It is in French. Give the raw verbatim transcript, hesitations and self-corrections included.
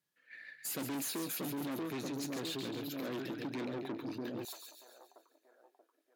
Sa belle-sœur, fille d'un président caché, a été également compositrice.